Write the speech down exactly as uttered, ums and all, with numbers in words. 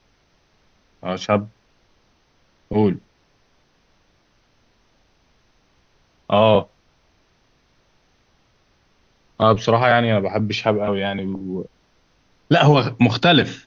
اه شاب. قول. اه اه بصراحة يعني انا بحب شهاب قوي يعني و... لا هو مختلف.